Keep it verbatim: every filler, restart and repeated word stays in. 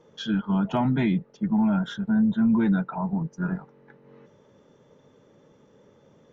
史和装备提供了十分珍贵的考古资料。